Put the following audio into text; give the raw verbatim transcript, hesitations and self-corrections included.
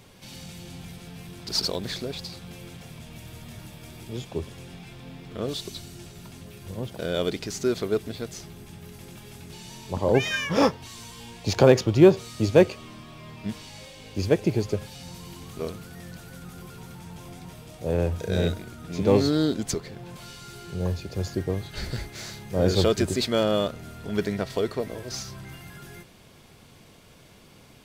Das ist auch nicht schlecht. Das ist gut. Ja, das ist gut. Ja, ist gut. Äh, aber die Kiste verwirrt mich jetzt. Mach auf. Die ist gerade explodiert. Die ist weg. Hm? Die ist weg, die Kiste. Lol. Äh, nee. Äh, sieht aus. Ist okay. Ne, sieht hässlich aus. Nein, es schaut jetzt nicht mehr unbedingt nach Vollkorn aus.